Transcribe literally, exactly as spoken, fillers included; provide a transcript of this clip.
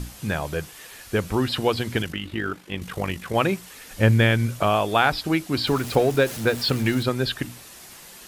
now that, that Bruce wasn't going to be here in twenty twenty. And then uh, last week was sort of told that, that some news on this could